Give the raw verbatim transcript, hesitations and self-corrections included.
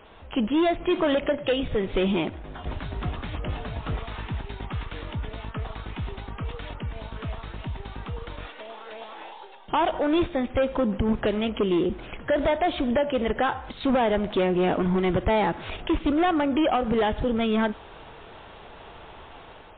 कि जीएसटी को लेकर कई संशय हैं। और उन्हीं संशय को दूर करने के लिए करदाता सुविधा केंद्र का शुभारंभ किया गया। उन्होंने बताया कि शिमला, मंडी और बिलासपुर में यहाँ